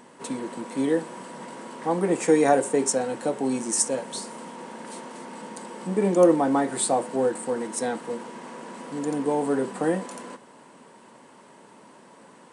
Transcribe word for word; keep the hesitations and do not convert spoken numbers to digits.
to your computer. I'm going to show you how to fix that in a couple easy steps. I'm going to go to my Microsoft Word for an example. I'm going to go over to print.